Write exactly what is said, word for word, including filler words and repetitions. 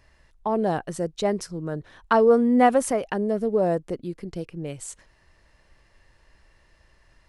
Honour as a gentleman. I will never say another word that you can take amiss.